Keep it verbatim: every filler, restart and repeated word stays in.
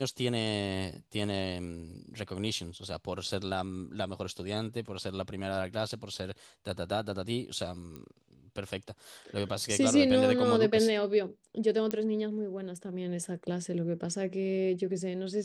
tiene, tiene recognitions, o sea, por ser la, la mejor estudiante, por ser la primera de la clase, por ser ta ta ta ta ta ti, o sea, perfecta. Lo que pasa es que, Sí, claro, sí, depende no, de cómo no, eduques. depende, obvio. Yo tengo tres niñas muy buenas también en esa clase. Lo que pasa que, yo qué sé, no sé